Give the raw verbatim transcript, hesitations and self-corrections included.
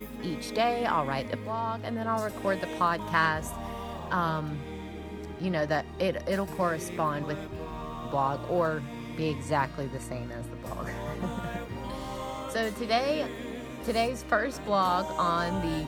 each day. I'll write the blog and then I'll record the podcast. Um, you know, that it, it'll correspond with the blog or be exactly the same as the blog. So today, today's first blog on the